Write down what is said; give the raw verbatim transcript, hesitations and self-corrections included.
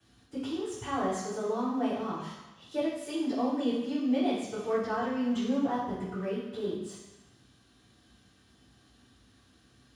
The king's palace was a long way off, yet it seemed only a few minutes before Dotterine drew up at the great gates.